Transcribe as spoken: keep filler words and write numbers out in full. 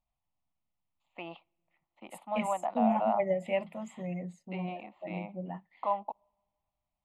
Sí, sí, es muy Es buena, la una verdad. joya, ¿cierto? Sí, es una Sí, sí, película. concuerdo.